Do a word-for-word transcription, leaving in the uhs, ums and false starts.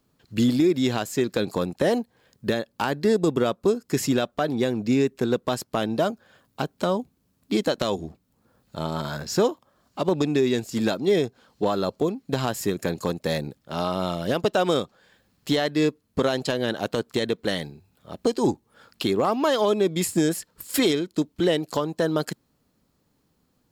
bila dihasilkan konten dan ada beberapa kesilapan yang dia terlepas pandang atau dia tak tahu. Ha, so, apa benda yang silapnya walaupun dah hasilkan konten? Ha, yang pertama, tiada perancangan atau tiada plan. Apa tu? Okay, ramai owner business fail to plan content marketing.